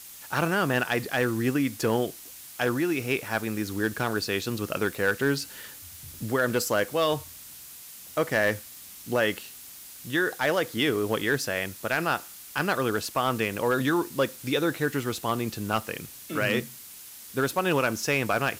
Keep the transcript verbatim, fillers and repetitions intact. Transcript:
I don't know, man. I, I really don't... I really hate having these weird conversations with other characters where I'm just like, well, okay, like, you're... I like you and what you're saying, but I'm not... I'm not really responding, or you're, like, the other character's responding to nothing, right? Mm-hmm. They're responding to what I'm saying, but I'm not